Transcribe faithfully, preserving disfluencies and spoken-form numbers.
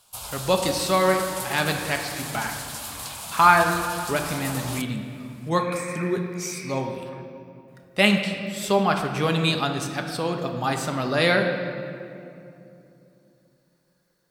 Her book is Sorry I Haven't Texted You Back. Highly recommended reading. Work through it slowly. Thank you so much for joining me on this episode of My Summer Lair.